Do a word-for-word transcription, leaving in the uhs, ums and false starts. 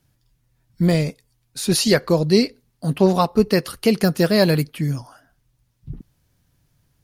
Mais, ceci accordé, on trouvera peut-être quelque intérêt à la lecture.